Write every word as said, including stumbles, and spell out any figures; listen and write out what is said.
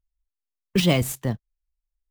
Geste.